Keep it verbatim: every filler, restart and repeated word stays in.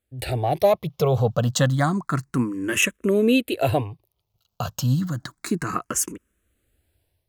धमातापित्रोः परिचर्यां कर्तुं न शक्नोमीति अहम् अतीव दुःखितः अस्मि।